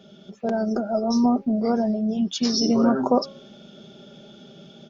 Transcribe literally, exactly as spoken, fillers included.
mafaranga habamo ingorane nyinshi zirimo ko